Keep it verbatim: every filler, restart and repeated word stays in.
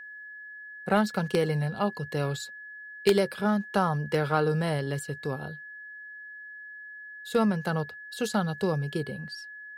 Ranskankielinen alkuteos Il est grand temps de rallumer les étoiles. Suomentanut Susanna Tuomi Giddings.